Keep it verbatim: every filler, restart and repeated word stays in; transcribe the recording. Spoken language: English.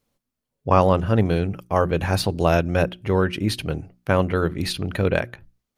While on honeymoon, Arvid Hasselblad met George Eastman, founder of Eastman Kodak.